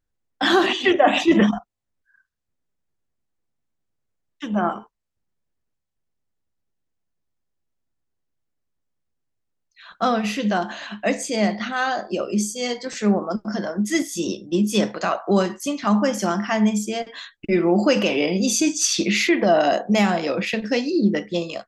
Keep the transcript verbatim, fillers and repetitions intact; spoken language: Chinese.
啊，是的，是的，是的。嗯，是的，而且它有一些就是我们可能自己理解不到。我经常会喜欢看那些，比如会给人一些启示的那样有深刻意义的电影。